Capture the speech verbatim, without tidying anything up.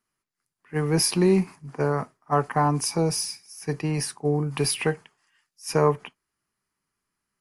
Previously, the Arkansas City School District served